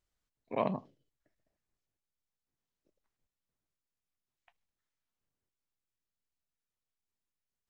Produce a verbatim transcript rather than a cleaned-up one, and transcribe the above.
Uau.